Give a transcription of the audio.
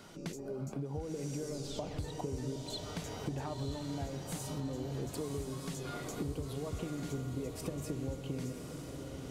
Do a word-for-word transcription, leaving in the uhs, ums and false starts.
the whole endurance part, because we'd have long nights, you know, it's always, if it was walking, it would be extensive walking.